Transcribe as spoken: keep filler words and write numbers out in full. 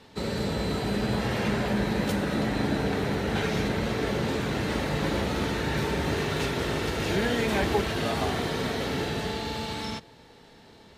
其实应该够直了哈。